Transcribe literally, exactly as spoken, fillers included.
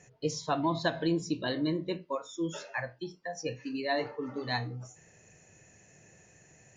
Es famosa principalmente por sus artistas y actividades culturales.